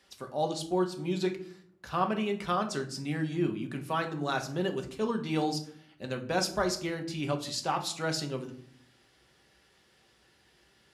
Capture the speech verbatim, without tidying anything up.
It's for all the sports, music, comedy, and concerts near you. You can find them last minute with killer deals, and their best price guarantee helps you stop stressing over the